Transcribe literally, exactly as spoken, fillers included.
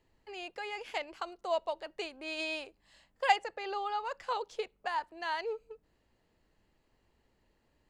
นี้ก็ยังเห็นทำตัวปกติดีใครจะไปรู้แล้วว่าเขาคิดแบบนั้น